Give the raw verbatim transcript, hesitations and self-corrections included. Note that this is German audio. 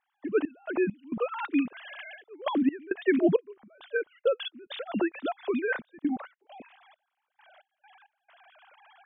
über den Agenten beraten. Waren wir mit dem Oberbürgermeister der Stadt, mit André Knapp von der C D U gesprochen.